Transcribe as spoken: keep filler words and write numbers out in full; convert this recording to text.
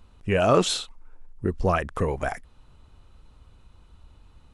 "Yes," replied Krovac.